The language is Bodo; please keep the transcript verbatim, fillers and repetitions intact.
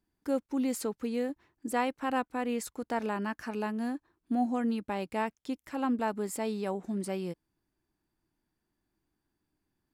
गो पुलिस सौफैयो जाय फारा फारि स्कुटार लाना खारलाङो महरनि बाइगा किक खालामब्लाबो जायैयाव हमजायो.